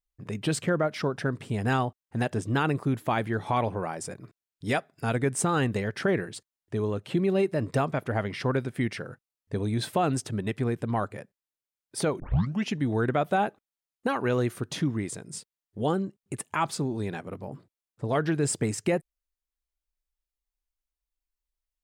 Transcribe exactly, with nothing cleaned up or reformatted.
They just care about short-term P and L, and that does not include five-year HODL horizon. Yep, not a good sign. They are traders. They will accumulate, then dump after having shorted the future. They will use funds to manipulate the market. So we should be worried about that? Not really, for two reasons. One, it's absolutely inevitable. The larger this space gets,